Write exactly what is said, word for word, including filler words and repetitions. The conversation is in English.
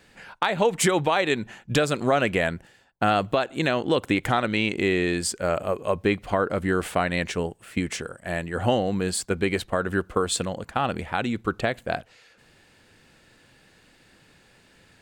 I hope Joe Biden doesn't run again. Uh, but, you know, look, the economy is a, a big part of your financial future, and your home is the biggest part of your personal economy. How do you protect that?